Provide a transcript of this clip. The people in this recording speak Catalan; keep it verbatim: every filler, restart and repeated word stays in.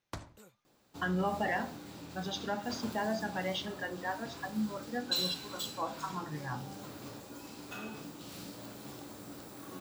En l'òpera, les estrofes citades apareixen cantades en un ordre que no es correspon amb el real.